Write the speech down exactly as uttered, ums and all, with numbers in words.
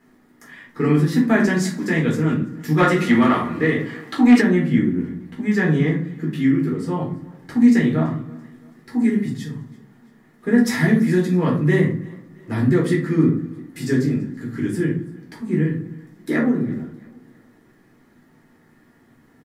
그러면서 십팔 장, 십구 장에 가서는 두 가지 비유가 나오는데 토기장의 비유를, 토기장이의 그 비유를 들어서 토기장이가 토기를 빚죠. 근데 잘 빚어진 것 같은데 난데없이 그 빚어진 그 그릇을 토기를 깨버립니다.